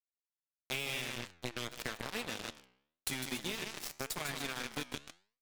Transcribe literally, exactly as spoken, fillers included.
and in North Carolina do the Utes. That's why, you know, I lived